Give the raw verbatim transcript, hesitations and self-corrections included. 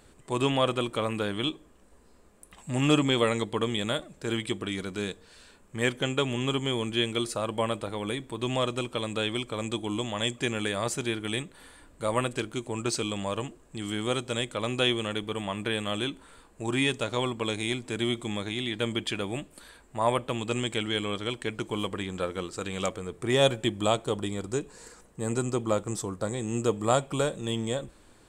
பொது மாறுதல் கலந்தாய்வில் முன்னுரிமை வழங்கப்படும் என தெரிவிக்கப்படுகிறது. மேற்கண்ட முன்னுரிமை ஒன்றியங்கள் சார்பான தகவலை பொதுமாறுதல் கலந்தாய்வில் கலந்து கொள்ளும் அனைத்து நிலை ஆசிரியர்களின் கவனத்திற்கு கொண்டு செல்லுமாறும் இவ்விவரத்தினை கலந்தாய்வு நடைபெறும் அன்றைய நாளில் உரிய தகவல் பலகையில் தெரிவிக்கும் வகையில் இடம்பெற்றிடவும் மாவட்ட முதன்மை கல்வி அலுவலர்கள் கேட்டுக்கொள்ளப்படுகின்றார்கள். சரிங்களா? அப்போ இந்த ப்ரியாரிட்டி பிளாக் அப்படிங்கிறது எந்தெந்த பிளாக்குன்னு சொல்லிட்டாங்க. இந்த பிளாக்கில் நீங்கள்